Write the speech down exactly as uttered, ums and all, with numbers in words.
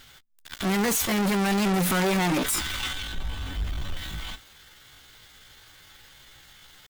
Never spend your money before you have it.